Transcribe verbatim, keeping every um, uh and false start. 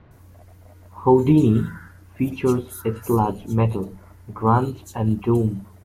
Houdini features a sludge metal, grunge and doom.